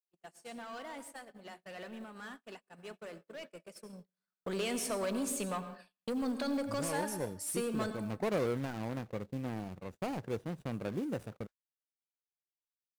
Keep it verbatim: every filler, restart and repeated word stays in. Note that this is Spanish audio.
invitación ahora, esas me las regaló mi mamá, que las cambió por el trueque, que es un, un lienzo buenísimo. Y un montón de cosas. No, sí, sí, mon- me acuerdo de una, una cortina rosada, creo que son, son re lindas esas cortinas.